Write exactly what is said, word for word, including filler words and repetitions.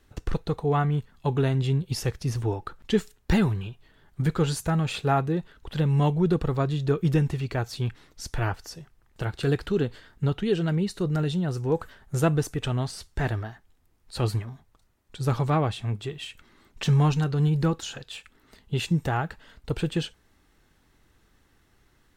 protokołami oględzin i sekcji zwłok. Czy w pełni wykorzystano ślady, które mogły doprowadzić do identyfikacji sprawcy? W trakcie lektury notuję, że na miejscu odnalezienia zwłok zabezpieczono spermę. Co z nią? Czy zachowała się gdzieś? Czy można do niej dotrzeć? Jeśli tak, to przecież